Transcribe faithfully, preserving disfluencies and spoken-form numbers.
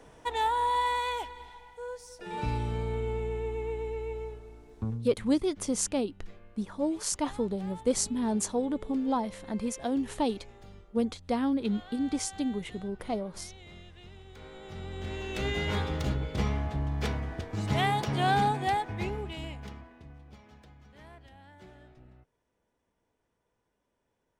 Yet with its escape, the whole scaffolding of this man's hold upon life and his own fate went down in indistinguishable chaos.